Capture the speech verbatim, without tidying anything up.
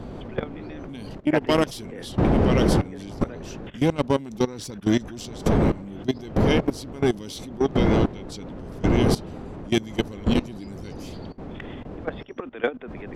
πλέον είναι... Ναι, είναι παράξενες. Είναι παράξενες. Για να πάμε τώρα στα του οίκου σας και να μου πείτε ποια είναι σήμερα η βασική προτεραιότητα της αντιπεριφερειάς για την Κεφαλονιά και την Ιθάκη. Η βασική προτεραιότητα για την